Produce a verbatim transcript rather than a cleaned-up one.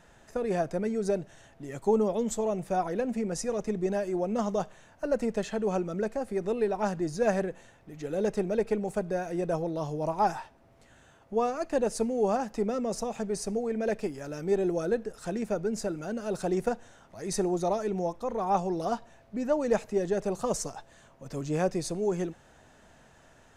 أكثرها تميزا ليكونوا عنصرا فاعلا في مسيرة البناء والنهضة التي تشهدها المملكة في ظل العهد الزاهر لجلالة الملك المفدى أيده الله ورعاه. وأكدت سموها اهتمام صاحب السمو الملكي الأمير الوالد خليفة بن سلمان الخليفة رئيس الوزراء الموقر رعاه الله بذوي الاحتياجات الخاصة وتوجيهات سموه